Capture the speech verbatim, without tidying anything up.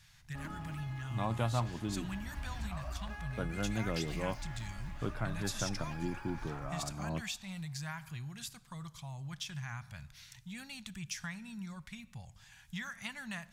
然后加上我自己本身那个有时候会看一些香港的 YouTuber 啊，然后 understand exactly what is the protocol, what should happen. You need to be training your people. Your internet